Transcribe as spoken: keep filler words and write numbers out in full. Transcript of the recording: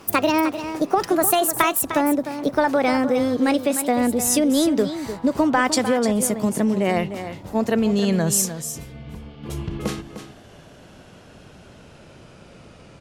Instagram. E conto com vocês participando e colaborando e manifestando e se unindo no combate à violência contra a mulher, contra meninas.